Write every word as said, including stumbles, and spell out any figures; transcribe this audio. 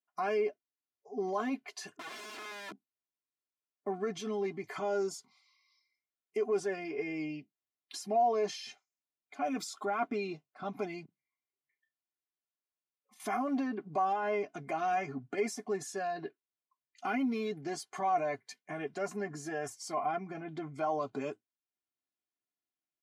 I liked originally because it was a, a smallish, kind of scrappy company founded by a guy who basically said, I need this product and it doesn't exist, so I'm going to develop it.